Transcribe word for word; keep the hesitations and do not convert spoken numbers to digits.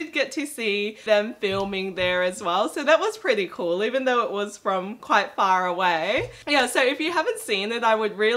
did get to see them filming there as well, so that was pretty cool, even though it was from quite far away. Yeah, so if you haven't seen it, I would really